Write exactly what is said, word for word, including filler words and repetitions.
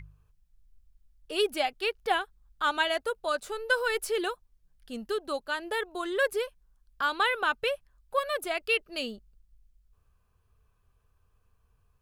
এই জ্যাকেটটা আমার এত পছন্দ হয়েছিল কিন্তু দোকানদার বলল যে আমার মাপে কোনও জ্যাকেট নেই।